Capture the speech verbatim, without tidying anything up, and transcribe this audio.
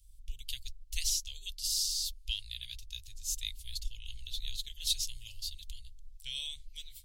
borde kanske testa att gå till Spanien. Jag vet att det är ett litet steg från just Holland, men jag skulle vilja se Sam Larsson i Spanien. Ja, men